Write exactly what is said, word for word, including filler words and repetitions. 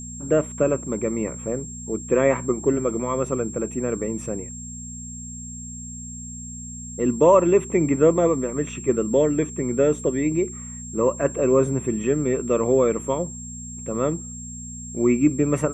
ده في ثلاث مجاميع، فاهم؟ وتريح بين كل مجموعة مثلا ثلاثين اربعين ثانية. الباور ليفتنج ده ما بيعملش كده. الباور ليفتنج ده يا اسطى بيجي لو اتقل وزن في الجيم يقدر هو يرفعه، تمام، ويجيب بيه مثلا